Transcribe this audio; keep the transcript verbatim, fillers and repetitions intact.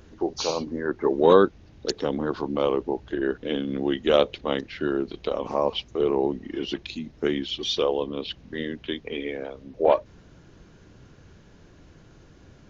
people come here to work. They come here for medical care, and we got to make sure that that hospital is a key piece of selling this community. And what